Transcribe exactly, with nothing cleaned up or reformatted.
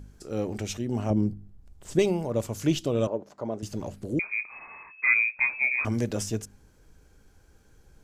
äh, unterschrieben haben, zwingen oder verpflichten, oder darauf kann man sich dann auch berufen. Haben wir das jetzt